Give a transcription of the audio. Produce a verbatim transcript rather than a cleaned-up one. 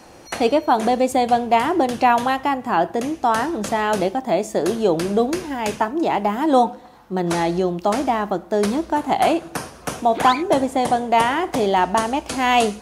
Thì cái phần pê vê xê vân đá bên trong á, các anh thợ tính toán làm sao để có thể sử dụng đúng hai tấm giả đá luôn. Mình dùng tối đa vật tư nhất có thể. Một tấm pê vê xê vân đá thì là ba mét hai,